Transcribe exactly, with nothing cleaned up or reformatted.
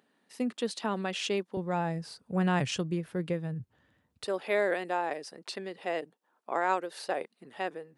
Think just how my shape will rise when I shall be forgiven, till hair and eyes and timid head are out of sight in heaven.